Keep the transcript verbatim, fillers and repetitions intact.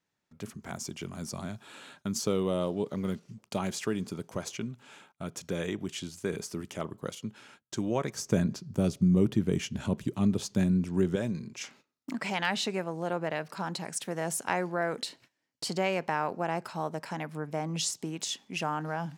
different passage in Isaiah. And so uh, we'll, I'm going to dive straight into the question uh, today, which is this, the recalibrate question. To what extent does motivation help you understand revenge? Okay, and I should give a little bit of context for this. I wrote today about what I call the kind of revenge speech genre